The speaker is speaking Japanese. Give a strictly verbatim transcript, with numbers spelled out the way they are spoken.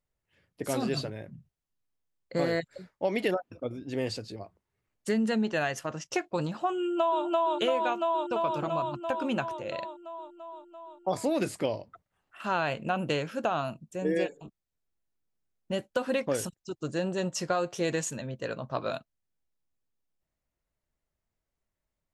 って感じでしたね。はい。えー、あ、見てないですか、地面師たちは。全然見てないです。私結構日本の映画とかドラマ全く見なくて。あ、そうですか。はい。なんで普段全然、えー、ネットフリックスもちょっと全然違う系ですね、見てるの多分。